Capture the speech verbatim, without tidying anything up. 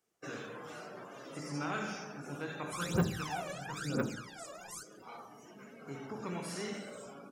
Cette image est faite par certains différents personnages. Et pour commencer,